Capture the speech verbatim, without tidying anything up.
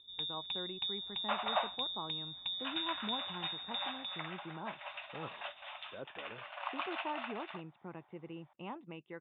Resolve thirty-three percent of your support volume, so you have more time for customers who need you most. Oh, that's better. Supercharge your team's productivity and make your